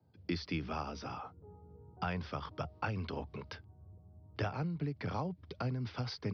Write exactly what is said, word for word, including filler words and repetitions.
ist die Vasa einfach beeindruckend. Der Anblick raubt einem fast den